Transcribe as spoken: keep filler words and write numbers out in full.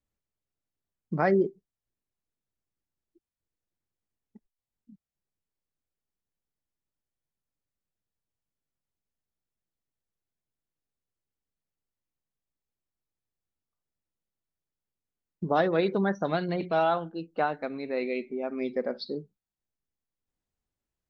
भाई भाई वही तो मैं समझ नहीं पा रहा हूँ कि क्या कमी रह गई थी यार मेरी तरफ से।